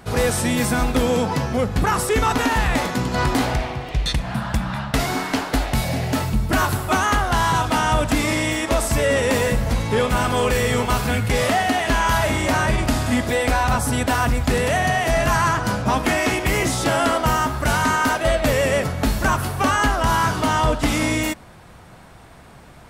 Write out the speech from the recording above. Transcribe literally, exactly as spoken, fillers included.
Precisando, pra cima bem! Pra falar mal de você, eu namorei uma tranqueira, ai, ai, que pegava a cidade inteira. Alguém me chama pra beber, pra falar mal de...